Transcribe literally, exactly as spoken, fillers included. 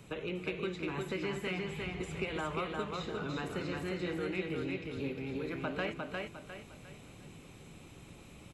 इनके कुछ मैसेजेस हैं, इसके अलावा कुछ मैसेजेस हैं जिन्होंने डिलीट किए हैं, मुझे पता है पता है पता है